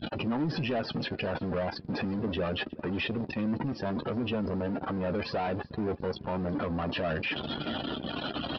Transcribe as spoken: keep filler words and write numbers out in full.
I can only suggest, Mister Chaffanbrass, continued the judge, that you should obtain the consent of the gentleman on the other side to the postponement of my charge.